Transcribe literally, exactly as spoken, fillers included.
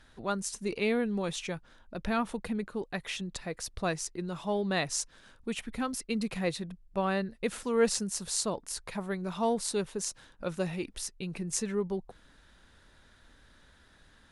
Once to the air and moisture, a powerful chemical action takes place in the whole mass, which becomes indicated by an efflorescence of salts covering the whole surface of the heaps in considerable